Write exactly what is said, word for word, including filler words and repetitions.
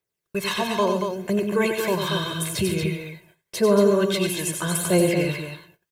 with humble and grateful hearts to you, to our Lord Jesus, our Saviour,